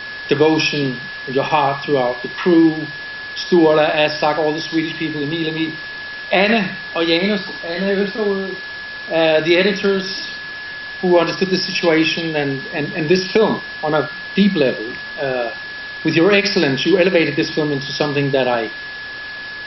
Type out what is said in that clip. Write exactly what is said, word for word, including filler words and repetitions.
devotion of your heart throughout. The crew, Sturla, Asak, all the Swedish people, Emil, Emil, Anna og Janus, Anna Østerud, uh, the editors who understood the situation, and, and, and this film on a deep level. Uh, with your excellence, you elevated this film into something that I